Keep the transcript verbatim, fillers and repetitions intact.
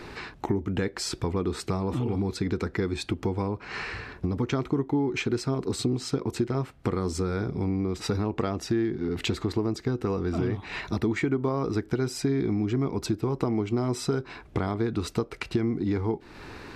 klub Dex Pavla Dostála v Olomouci, kde také vystupoval. Na počátku roku šedesát osm se ocitá v Praze, on sehnal práci v československé televizi ano. A to už je doba, ze které si můžeme ocitovat a možná se právě dostat k těm jeho